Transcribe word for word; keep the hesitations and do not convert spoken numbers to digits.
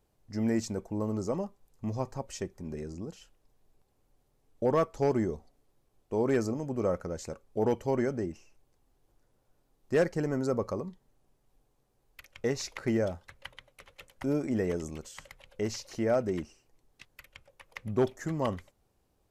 cümle içinde kullanırız ama muhatap şeklinde yazılır. Oratorio. Doğru yazılımı budur arkadaşlar. Oratorio değil. Diğer kelimemize bakalım. Eşkıya. I ile yazılır. Eşkıya değil. Doküman.